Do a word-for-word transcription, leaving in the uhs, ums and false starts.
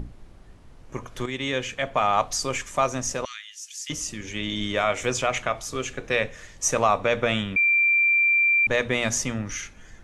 Porque tu irias. Epá, há pessoas que fazem, sei lá, exercícios e às vezes acho que há pessoas que até, sei lá, bebem, bebem assim uns.